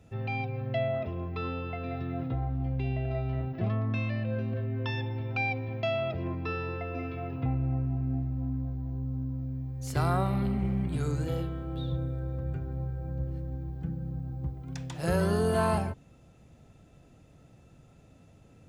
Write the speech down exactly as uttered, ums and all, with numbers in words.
On your lips, held like